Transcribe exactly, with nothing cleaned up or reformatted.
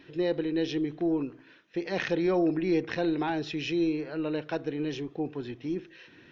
اللعب اللي نجم يكون في اخر يوم ليه دخل مع ان سي جي الله لا يقدر ينجم يكون بوزيتيف.